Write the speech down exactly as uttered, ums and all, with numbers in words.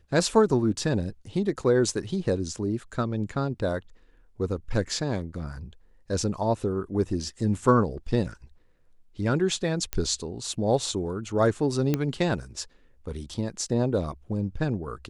As for the lieutenant, he declares that he had his leaf come in contact with a Pecsin gun as an author with his infernal pen. He understands pistols, small swords, rifles, and even cannons, but he can't stand up when pen work